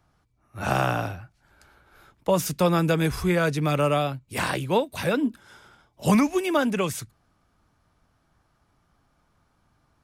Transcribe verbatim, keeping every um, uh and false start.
아, 버스 떠난 다음에 후회하지 말아라. 야, 이거 과연 어느 분이 만들었을까?